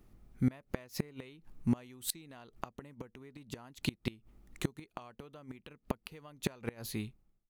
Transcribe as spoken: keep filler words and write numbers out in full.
ਮੈਂ ਪੈਸੇ ਲਈ ਮਾਯੂਸੀ ਨਾਲ ਆਪਣੇ ਬਟੂਏ ਦੀ ਜਾਂਚ ਕੀਤੀ ਕਿਉਂਕਿ ਆਟੋ ਦਾ ਮੀਟਰ ਪੱਖੇ ਵਾਂਗ ਚੱਲ ਰਿਹਾ ਸੀ।